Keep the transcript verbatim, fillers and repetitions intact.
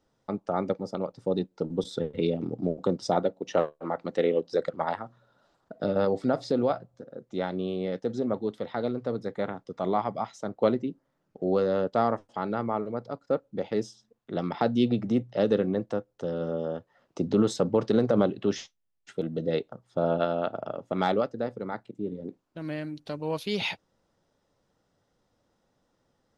انت عندك مثلا وقت فاضي تبص، هي ممكن تساعدك وتشارك معاك ماتيريال وتذاكر معاها. آه، وفي نفس الوقت يعني تبذل مجهود في الحاجة اللي انت بتذاكرها، تطلعها بأحسن كواليتي وتعرف عنها معلومات أكتر، بحيث لما حد يجي جديد قادر ان انت ت- تديله السبورت اللي انت ما لقيتوش في البداية. ف... فمع الوقت ده هيفرق معاك كتير يعني. تمام. طب هو في ح-